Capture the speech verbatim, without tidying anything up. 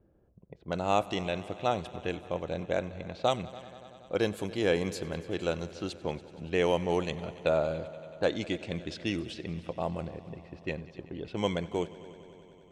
Man har haft en eller anden forklaringsmodel for, hvordan verden hænger sammen, og den fungerer indtil man på et eller andet tidspunkt laver målinger, der, der ikke kan beskrives inden for rammerne af den eksisterende teori. Og så må man gå